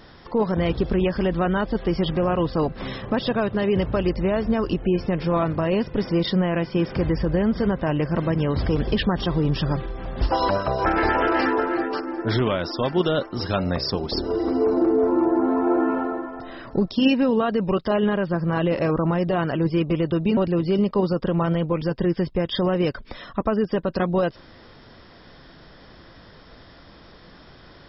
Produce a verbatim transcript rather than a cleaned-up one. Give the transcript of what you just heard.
Кога, на які прыехалі дванаццаць тысяч беларусаў. Вас чакаюць навіны палітвязняў і песня Джоан Баэз, прысвечаная расійскай дысідэнцыі Наталлі Гарбанеўскай і шмат чаго іншага. Жывая свабода з Ганнай Соус. У Киеве улады брутально разогнали Евромайдан. Людей били дубин, для удельников затрыманные больше за тридцать пять человек. Оппозиция потребует